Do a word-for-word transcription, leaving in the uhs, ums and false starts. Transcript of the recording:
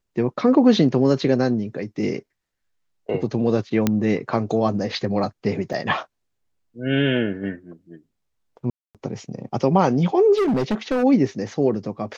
でも韓国人友達が何人かいて、ちょっと友達呼んで観光案内してもらってみたいな。うん、うん、うん。だったですね。あとまあ日本人めちゃくちゃ多いですね。ソウルとかプ